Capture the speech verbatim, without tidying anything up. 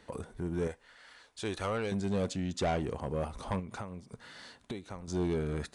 的，对不对？所以台湾人真的要继续加油，好不好？抗抗对抗这个